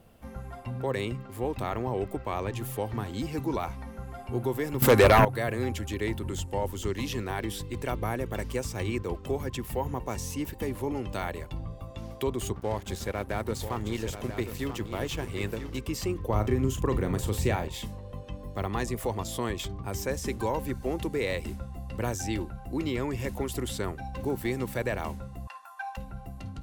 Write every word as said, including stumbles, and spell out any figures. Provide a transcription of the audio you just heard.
Porém, voltaram a ocupá-la de forma irregular. O governo federal garante o direito dos povos originários e trabalha para que a saída ocorra de forma pacífica e voluntária. Todo o suporte será dado às famílias com perfil de baixa renda e que se enquadrem nos programas sociais. Para mais informações, acesse gov ponto br. Brasil, União e Reconstrução, Governo Federal.